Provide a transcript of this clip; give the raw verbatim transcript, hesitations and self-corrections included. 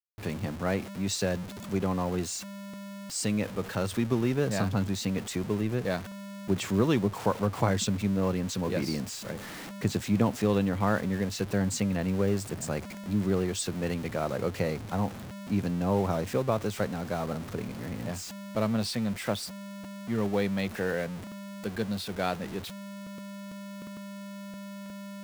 him, right? You said we don't always sing it because we believe it. Yeah. Sometimes we sing it to believe it. Yeah. Which really requ- requires some humility and some obedience. Yes, right. Because if you don't feel it in your heart and you're going to sit there and sing it anyways, it's yeah. like you really are submitting to God. Like, okay, I don't even know how I feel about this right now, God, but I'm putting it in your hands. Yeah. But I'm going to sing and trust you're a way maker and the goodness of God that it's